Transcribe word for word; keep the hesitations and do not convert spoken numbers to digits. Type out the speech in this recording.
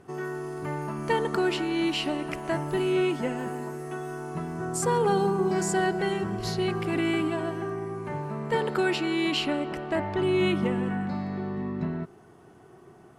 Ten kožíšek teplý je, celou zemi přikryje. Ten kožíšek teplý je,